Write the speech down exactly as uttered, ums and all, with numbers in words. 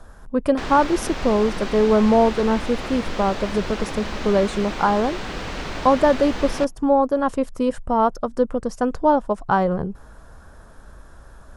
We can hardly suppose that they were more than a fiftieth part of the Protestant population of Ireland, or that they possessed more than a fiftieth part of the Protestant wealth of Ireland.